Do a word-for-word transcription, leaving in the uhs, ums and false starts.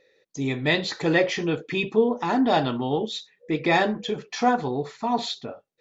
The immense collection of people and animals began to travel faster.